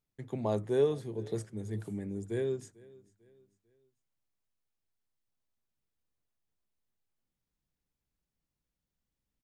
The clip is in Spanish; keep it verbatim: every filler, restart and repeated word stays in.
nacen con más dedos, otras que nacen con menos dedos.